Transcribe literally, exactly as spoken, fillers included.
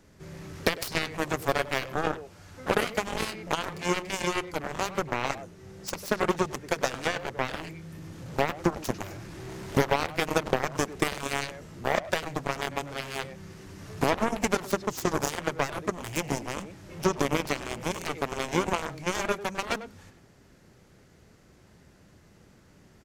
Tax rate में जो फर्क है वो, और एक हमने बात की है कि ये कोरोना के बाद सबसे बड़ी जो दिक्कत आई है, व्यापारी बहुत टूट चुका है, व्यापार के अंदर बहुत दिक्कतें आई हैं, बहुत टाइम दुकानें बन रही हैं, गवर्नमेंट की तरफ से कुछ सुविधाएं व्यापारी को नहीं दी गई जो देनी चाहिए थी। एक हमने ये मांग की है और एक